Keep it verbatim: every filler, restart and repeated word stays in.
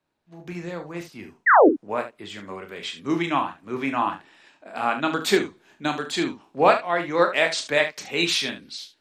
We'll be there with you. What is your motivation? Moving on, moving on. Uh, number two, number two, what are your expectations?